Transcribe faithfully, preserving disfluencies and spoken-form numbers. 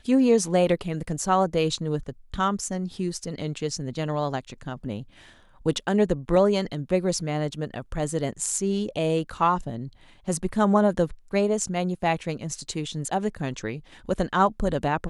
A few years later came the consolidation with the Thomson-Houston interest in the General Electric Company, which under the brilliant and vigorous management of President C A Coffin has become one of the greatest manufacturing institutions of the country, with an output of